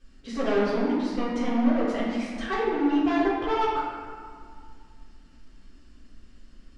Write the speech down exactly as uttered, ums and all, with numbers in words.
She said I was only to spend ten minutes and she's timing me by the clock.